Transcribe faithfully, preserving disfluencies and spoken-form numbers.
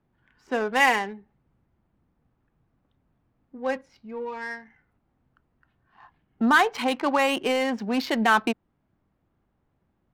So then, what's your... My takeaway is we should not be